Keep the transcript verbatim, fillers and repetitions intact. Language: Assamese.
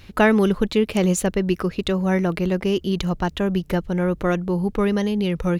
টকাৰ মূলসুঁতিৰ খেল হিচাপে বিকশিত হোৱাৰ লগে লগে ই ধঁপাতৰ বিজ্ঞাপনৰ ওপৰত বহু পৰিমাণে নিৰ্ভৰশীল।